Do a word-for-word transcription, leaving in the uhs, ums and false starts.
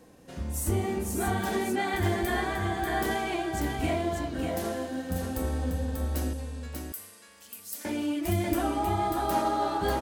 Since my man and I ain't together, keeps raining all the